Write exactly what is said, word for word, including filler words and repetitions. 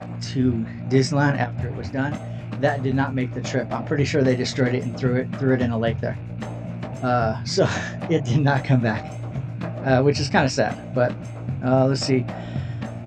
to Disneyland after it was done. That did not make the trip. I'm pretty sure they destroyed it and threw it threw it in a lake there. Uh, so it did not come back, uh, which is kind of sad. But uh, let's see.